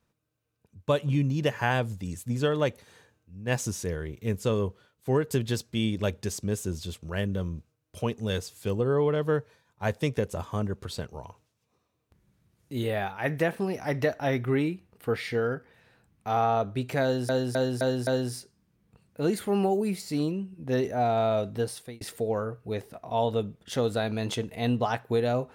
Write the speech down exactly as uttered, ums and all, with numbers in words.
but you need to have these. These are like necessary. And so for it to just be like dismissed as just random pointless filler or whatever, I think that's a hundred percent wrong. Yeah, I definitely, I, de- I agree for sure. Uh, because as, as, as, as at least from what we've seen, the uh, this phase four with all the shows I mentioned and Black Widow,